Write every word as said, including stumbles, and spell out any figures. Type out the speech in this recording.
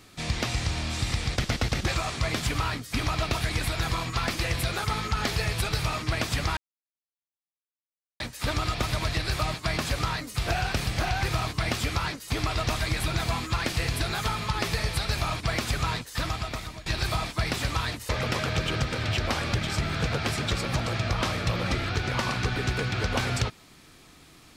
Never range your mind, you motherfucker, yes, never mind it, never mind it, never range your mind. The motherfucker, would you never range your mind? Never range your mind, you motherfucker, yes, never mind it, never mind it, never range your mind. The motherfucker, would you never range your mind? Motherfucker, would you never range your mind? Did you see that the messages are falling behind all the hate in your heart? Look at it in your blind.